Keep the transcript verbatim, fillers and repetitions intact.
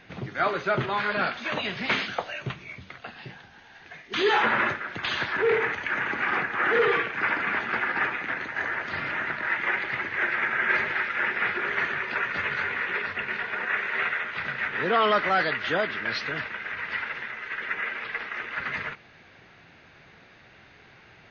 You've held us up long enough. Give me a hand. Yeah. You don't look like a judge, mister.